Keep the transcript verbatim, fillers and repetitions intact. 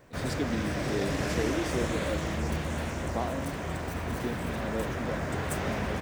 Så skal vi øh, talesætte, at vi erfaring igennem en erhvervsuddannelse.